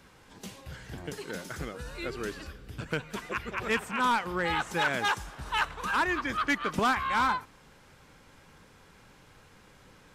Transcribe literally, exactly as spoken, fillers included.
Yeah, I know. That's racist. It's not racist. I didn't just pick the black guy.